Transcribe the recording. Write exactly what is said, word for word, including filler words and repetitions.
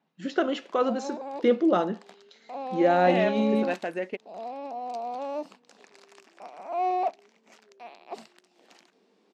Justamente por causa desse tempo lá, né? E aí... É, porque você vai fazer aquele...